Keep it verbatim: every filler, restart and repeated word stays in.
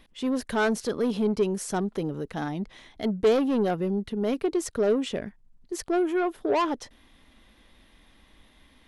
She was constantly hinting something of the kind, and begging of him to make a disclosure. Disclosure of what?